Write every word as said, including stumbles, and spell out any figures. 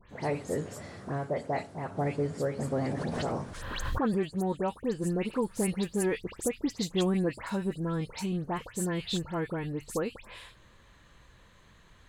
cases, uh, but that outbreak is reasonably under control. Hundreds more doctors and medical centres are expected to join the COVID nineteen vaccination program this week.